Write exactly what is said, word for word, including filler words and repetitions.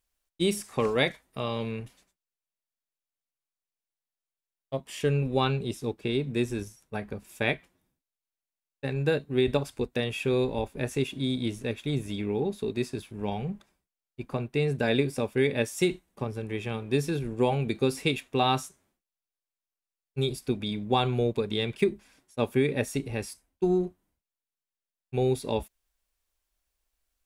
is correct. Um, option one is okay. This is like a fact. Standard redox potential of S H E is actually zero, so this is wrong. It contains dilute sulfuric acid concentration. This is wrong because H plus needs to be one mole per dm cube. Sulfuric acid has two moles of